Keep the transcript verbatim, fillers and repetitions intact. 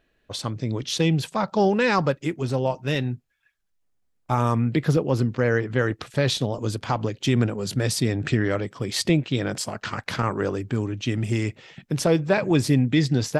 or something, which seems fuck all now, but it was a lot then. Um, because it wasn't very, very professional. It was a public gym and it was messy and periodically stinky. And it's like, I can't really build a gym here. And so that was in business. That